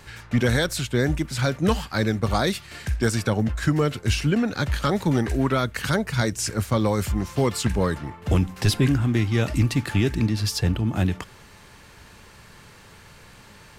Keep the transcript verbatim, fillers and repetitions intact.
wiederherzustellen, gibt es halt noch einen Bereich, der sich darum kümmert, schlimmen Erkrankungen oder Krankheitsverläufen vorzubeugen. Und deswegen haben wir hier integriert in dieses Zentrum eine